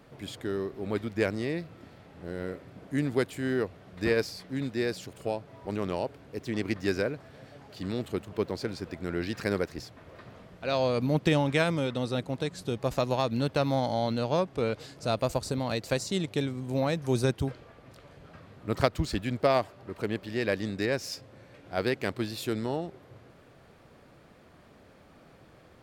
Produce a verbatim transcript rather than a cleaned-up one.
puisque au mois d'août dernier, euh, une voiture D S, une D S sur trois vendue en Europe était une hybride diesel, qui montre tout le potentiel de cette technologie très novatrice. Alors, euh, monter en gamme dans un contexte pas favorable, notamment en Europe, euh, ça ne va pas forcément être facile. Quels vont être vos atouts ? Notre atout, c'est d'une part, le premier pilier, la ligne D S, avec un positionnement